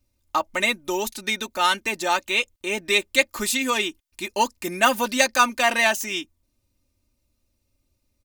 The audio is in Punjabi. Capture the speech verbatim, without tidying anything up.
ਆਪਣੇ ਦੋਸਤ ਦੀ ਦੁਕਾਨ 'ਤੇ ਜਾ ਕੇ ਇਹ ਦੇਖ ਕੇ ਖੁਸ਼ੀ ਹੋਈ ਕਿ ਉਹ ਕਿੰਨਾ ਵਧੀਆ ਕੰਮ ਕਰ ਰਿਹਾ ਸੀ।